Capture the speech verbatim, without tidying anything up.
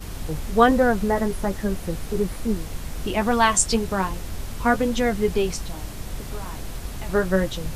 Wonder of metempsychosis, it is he, the everlasting bride, harbinger of the day star, the bride, ever virgin.